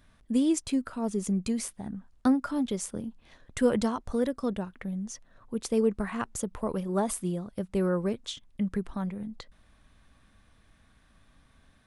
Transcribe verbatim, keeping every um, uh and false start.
These two causes induced them, unconsciously, to adopt political doctrines which they would perhaps support with less zeal if they were rich and preponderant.